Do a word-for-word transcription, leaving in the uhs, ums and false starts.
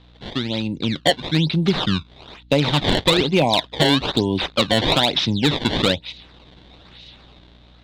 remain in excellent condition. They have state-of-the-art cold stores at their sites in Worcestershire,